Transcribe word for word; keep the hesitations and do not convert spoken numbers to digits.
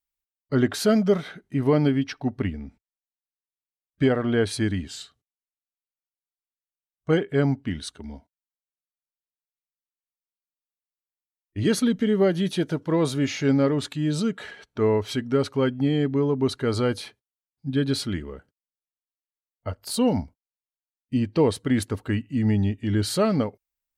Александр Иванович Куприн. Перля Сирис. П М Пильскому. Если переводить это прозвище на русский язык, то всегда складнее было бы сказать «дядя Слива». Отцом, и то с приставкой имени или сана,